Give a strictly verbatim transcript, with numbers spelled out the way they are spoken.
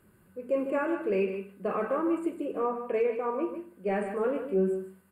We can calculate the atomicity of triatomic gas molecules